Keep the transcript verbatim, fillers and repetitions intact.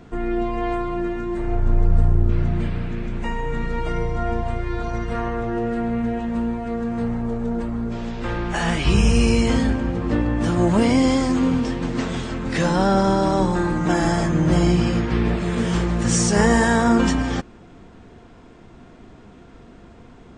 I hear the wind call my name, the sound